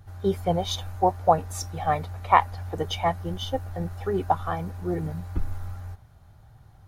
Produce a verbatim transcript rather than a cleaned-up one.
He finished four points behind Paquette for the championship and three behind Reutemann.